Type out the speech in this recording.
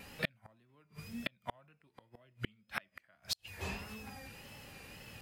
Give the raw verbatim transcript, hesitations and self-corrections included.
in Hollywood in order to avoid being typecast.